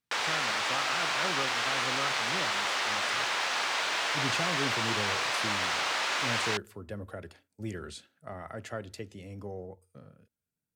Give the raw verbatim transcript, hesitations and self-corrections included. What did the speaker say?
Kinda. So I I I wrote the five hundred for him, honestly. It'd be challenging for me to to answer it for Democratic leaders. Uh, I tried to take the angle uh,